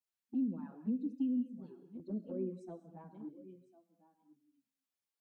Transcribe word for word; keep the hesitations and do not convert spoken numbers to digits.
Meanwhile, you just eat and sleep and don't worry yourself about anything.